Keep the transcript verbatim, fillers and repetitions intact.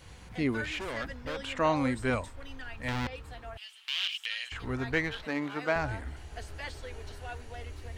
He was short, but strongly built, and his mustache were the biggest things about him.